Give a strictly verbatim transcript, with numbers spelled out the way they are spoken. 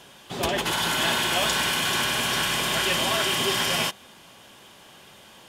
Side, match it up. I get a lot of these good stuff.